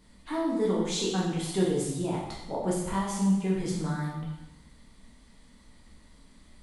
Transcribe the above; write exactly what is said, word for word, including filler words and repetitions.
How little she understood as yet what was passing through his mind.